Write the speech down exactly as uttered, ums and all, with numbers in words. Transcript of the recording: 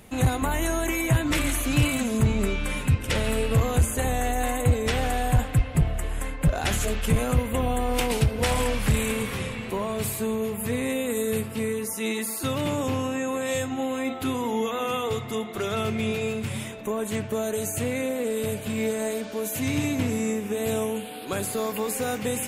A maioria me ensina quem você é. Acha que eu vou ouvir? Posso ver que esse sonho é muito alto pra mim. Pode parecer que é impossível, mas só vou saber se